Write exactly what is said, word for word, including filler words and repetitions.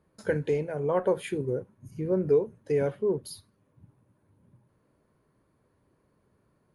contain a lot of sugar even though they are fruits.